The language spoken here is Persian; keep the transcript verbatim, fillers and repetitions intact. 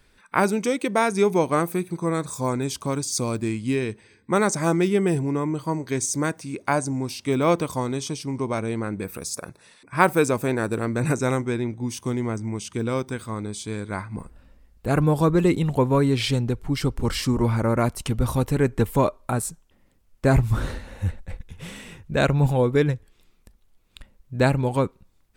از اونجایی که بعضیا واقعا فکر میکنن خانش کار ساده‌ایه، من از همه مهمونان میخوام قسمتی از مشکلات خانششون رو برای من بفرستن. حرف اضافه ندارم، به نظرم بریم گوش کنیم از مشکلات خانش رحمان. در مقابل این قوای ژنده پوش و پرشور و حرارت که به خاطر دفاع از در م... در مقابل در مقابل